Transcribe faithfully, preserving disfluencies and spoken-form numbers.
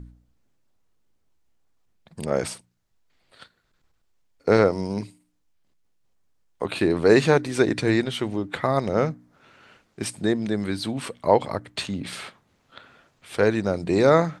Nice. Ähm, okay, welcher dieser italienischen Vulkane ist neben dem Vesuv auch aktiv? Ferdinandea,